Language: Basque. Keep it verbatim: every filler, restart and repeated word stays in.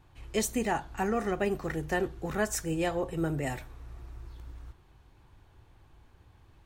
Ez dira alor labainkorretan urrats gehiago eman behar.